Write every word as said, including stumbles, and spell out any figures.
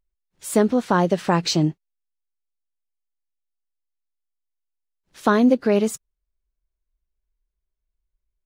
Simplify the fraction. Find the greatest